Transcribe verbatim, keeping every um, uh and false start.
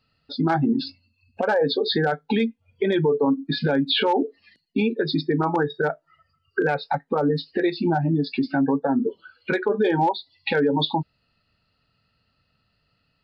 imágenes. Para eso se da clic en el botón Slideshow y el sistema muestra las actuales tres imágenes que están rotando. Recordemos que habíamos